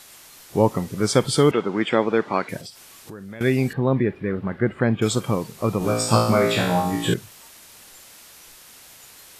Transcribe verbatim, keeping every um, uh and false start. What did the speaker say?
Welcome to this episode of the We Travel There podcast. We're in Medellin, Colombia today with my good friend Joseph Hogue of the Let's Talk Mighty channel on YouTube.